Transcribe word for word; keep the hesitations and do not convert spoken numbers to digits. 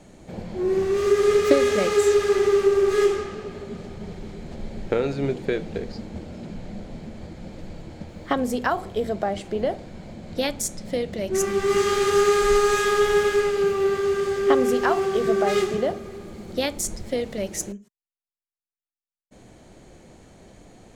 Fevflex. Hören Sie mit Fevflex. Haben Sie auch Ihre Beispiele? Jetzt Fevflexen. Haben Sie auch Ihre Beispiele? Jetzt Fevflexen.